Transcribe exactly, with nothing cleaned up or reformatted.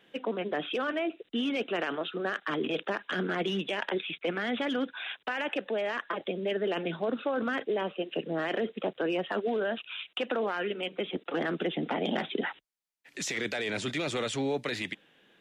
recomendaciones y declaramos una alerta amarilla al sistema de salud para que pueda atender de la mejor forma las enfermedades respiratorias agudas que probablemente se puedan presentar en la ciudad. Secretaria, en las últimas horas hubo precipitaciones